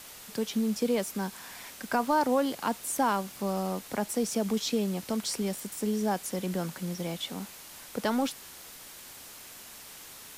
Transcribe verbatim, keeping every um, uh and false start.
Это очень интересно. Какова роль отца в процессе обучения, в том числе социализации ребенка незрячего? Потому что